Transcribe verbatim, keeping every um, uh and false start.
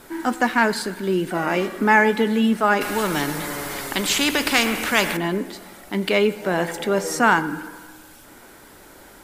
of the house of Levi married a Levite woman, and she became pregnant and gave birth to a son.